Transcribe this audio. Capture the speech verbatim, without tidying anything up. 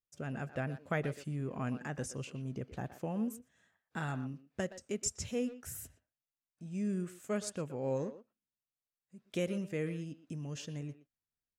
one. I've done quite a few on other social media platforms. Um, but it takes you, first of all, getting very emotionally